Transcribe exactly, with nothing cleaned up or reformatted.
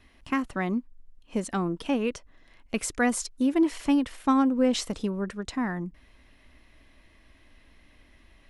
Catherine, his own Kate, expressed even a faint fond wish that he would return.